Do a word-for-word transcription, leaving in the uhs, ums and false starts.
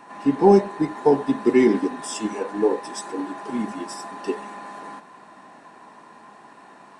The boy recalled the brilliance she had noticed on the previous day.